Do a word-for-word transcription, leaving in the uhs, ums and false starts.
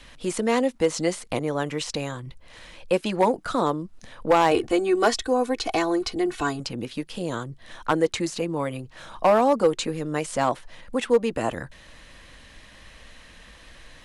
He's a man of business, and he'll understand. If he won't come, why, then you must go over to Allington and find him, if you can, on the Tuesday morning, or I'll go to him myself, which will be better.